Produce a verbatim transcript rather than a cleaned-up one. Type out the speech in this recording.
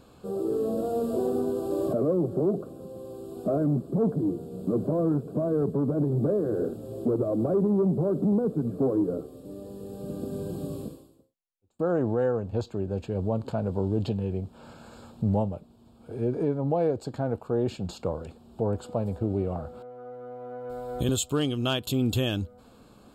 Hello, folks. I'm Pokey, the forest fire-preventing bear, with a mighty important message for you. It's very rare in history that you have one kind of originating moment. It, in a way, it's a kind of creation story for explaining who we are. In the spring of nineteen ten,